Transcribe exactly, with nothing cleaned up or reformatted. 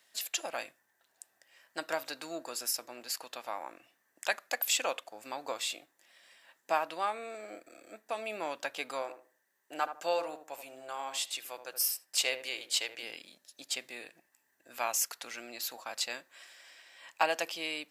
Wczoraj. Naprawdę długo ze sobą dyskutowałam. Tak, tak w środku, w Małgosi. Padłam pomimo takiego naporu powinności wobec ciebie i ciebie i, i ciebie, was, którzy mnie słuchacie, ale takiej